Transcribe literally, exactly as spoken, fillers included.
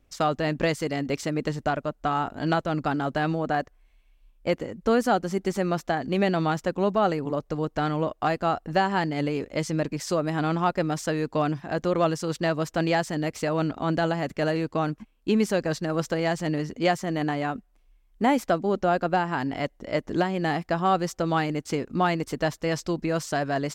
Yhdysvaltojen presidentiksi ja mitä se tarkoittaa Naton kannalta ja muuta. Et, et toisaalta sitten semmoista nimenomaan sitä globaaliulottuvuutta on ollut aika vähän, eli esimerkiksi Suomihan on hakemassa Y K:n turvallisuusneuvoston jäseneksi ja on, on tällä hetkellä Y K:n ihmisoikeusneuvoston jäsenyys, jäsenenä ja näistä on puhuttu aika vähän, että et lähinnä ehkä Haavisto mainitsi, mainitsi tästä ja Stubb jossain välissä,